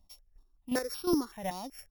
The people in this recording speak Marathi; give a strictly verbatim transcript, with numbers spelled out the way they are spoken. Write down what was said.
नरसू महाराज